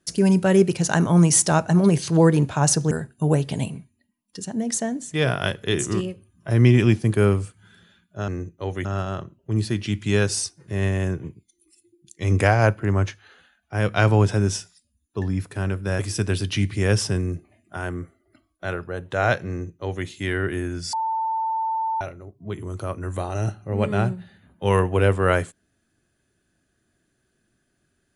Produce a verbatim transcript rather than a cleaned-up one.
rescue anybody because I'm only stop. I'm only thwarting possibly awakening. Does that make sense? Yeah, it, it, I immediately think of um, over uh, when you say G P S and and God, pretty much. I, I've always had this belief, kind of that, like you said, there's a G P S and I'm at a red dot, and over here is, I don't know what you want to call it, Nirvana or whatnot, mm. or whatever I